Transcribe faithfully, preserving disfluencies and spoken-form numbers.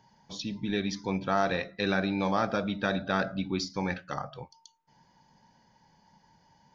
Possibile riscontrare è la rinnovata vitalità di questo mercato.